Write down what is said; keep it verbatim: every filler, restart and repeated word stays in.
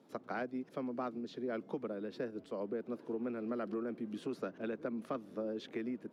سق عادي. فما بعض المشاريع الكبرى اللي شهدت صعوبات، نذكر منها الملعب الأولمبي بسوسة اللي تم فض إشكالية